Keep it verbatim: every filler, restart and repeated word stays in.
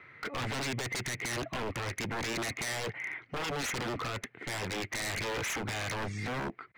Az amibetéteken Antal Tibor énekel, mai műsorunkat felvételről sugározzuk.